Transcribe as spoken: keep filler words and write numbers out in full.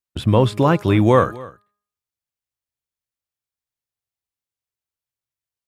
most likely work.